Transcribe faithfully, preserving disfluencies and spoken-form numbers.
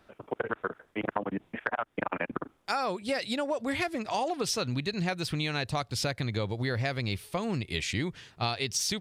for being on with you. Thanks for having me on, Andrew. Oh, yeah. You know what? We're having, all of a sudden, we didn't have this when you and I talked a second ago, but we are having a phone issue. Uh, it's super